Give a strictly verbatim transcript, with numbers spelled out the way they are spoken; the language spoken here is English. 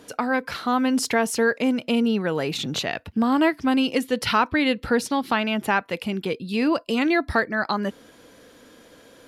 are a common stressor in any relationship. Monarch Money is the top-rated personal finance app that can get you and your partner on the